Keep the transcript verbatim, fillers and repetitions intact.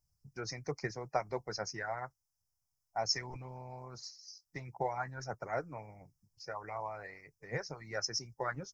Yo siento que eso tanto pues hacía hace unos cinco años atrás no se hablaba de, de eso y hace cinco años